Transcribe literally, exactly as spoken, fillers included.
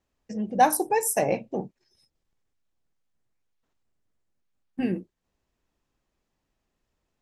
que dá super certo. Hum,